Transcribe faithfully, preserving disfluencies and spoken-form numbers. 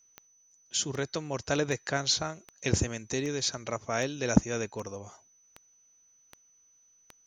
Sus restos mortales descansan el cementerio de San Rafael de la ciudad de Córdoba.